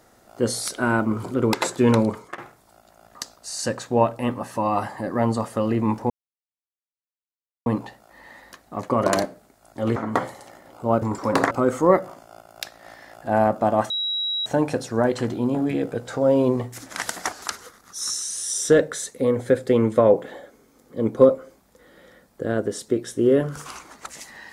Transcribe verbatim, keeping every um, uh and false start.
this um, little external six watt amplifier. It runs off eleven point. I've got a eleven point LiPo for it, uh, but I th think it's rated anywhere between six and fifteen volt input. There are the specs there.